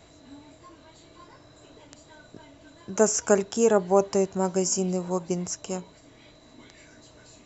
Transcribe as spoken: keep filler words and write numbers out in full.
до скольки работают магазины в обинске